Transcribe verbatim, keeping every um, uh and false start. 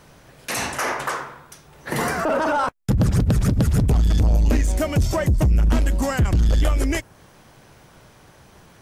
Police coming straight from the underground. Young Nick.